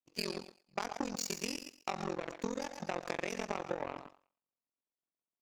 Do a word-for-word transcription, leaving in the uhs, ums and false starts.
i va coincidir amb l'obertura del carrer de Balboa.